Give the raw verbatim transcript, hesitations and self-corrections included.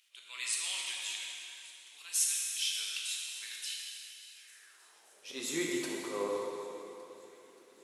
devant les anges de Dieu pour un seul pécheur qui se convertit. Jésus dit encore: